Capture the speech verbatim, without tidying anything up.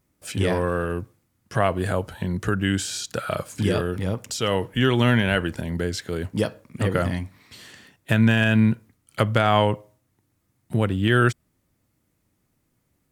You're yeah. probably helping produce stuff. Yep, you're, yep. So you're learning everything, basically. Yep, everything. Okay. And then about, what, a year